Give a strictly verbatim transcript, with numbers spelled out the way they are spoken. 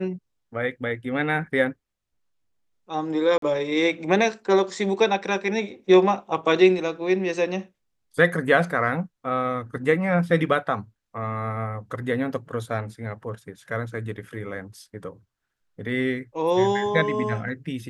Baik-baik. Gimana, Rian? Alhamdulillah baik. Gimana kalau kesibukan akhir-akhir ini, Yoma? Apa aja yang dilakuin biasanya? Saya kerja sekarang. eh, kerjanya saya di Batam. Eh, kerjanya untuk perusahaan Singapura sih. Sekarang saya jadi freelance gitu. Jadi freelance-nya di bidang Oh, I T sih.